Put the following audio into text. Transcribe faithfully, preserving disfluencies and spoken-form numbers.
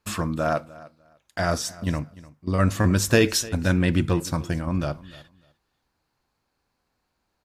from that as, you know, learn from mistakes and then maybe build something on that.